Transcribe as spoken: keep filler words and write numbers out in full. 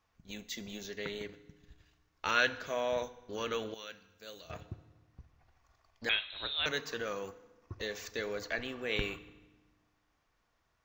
YouTube username OnCall one oh one Villa. Now, I wanted to know if there was any way